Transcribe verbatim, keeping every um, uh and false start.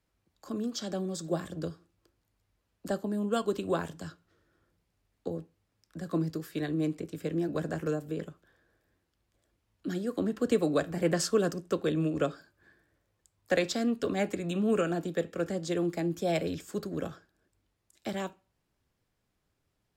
Comincia da uno sguardo, da come un luogo ti guarda, o da come tu finalmente ti fermi a guardarlo davvero. Ma io come potevo guardare da sola tutto quel muro? trecento metri di muro nati per proteggere un cantiere, il futuro. Era